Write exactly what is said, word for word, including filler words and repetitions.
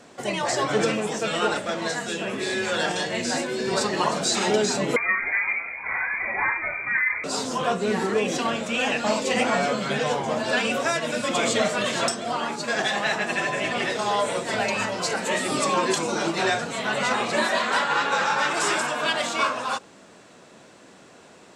A great idea. Now you've heard of a magician finishing light in a car or a plane or statues in T V.